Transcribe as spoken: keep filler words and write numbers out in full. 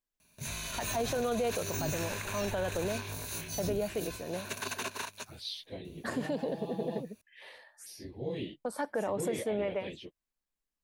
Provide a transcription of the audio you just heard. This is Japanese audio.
最初のデートとかでもカウンターだとね、喋りやすいですよね。確かに。すごい。さくらおすすめです。